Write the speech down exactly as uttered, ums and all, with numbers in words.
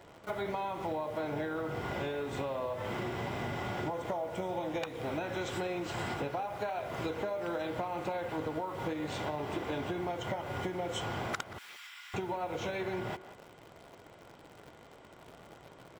Be mindful up in here is uh, what's called tool engagement. That just means if I've got the cutter in contact with the workpiece on t in too much, too much, too wide a shaving,